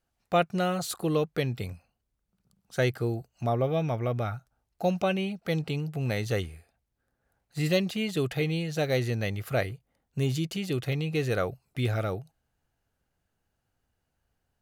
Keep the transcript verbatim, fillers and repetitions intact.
Patna school of painting, जायखौ माब्लाबा-माब्लाबा company painting बुंनाय जायो, जिदाइनथि जौथाइनि जागायजेन्नायनिफ्राय नैजिथि जौथाइनि गेजेराव बिहारआव।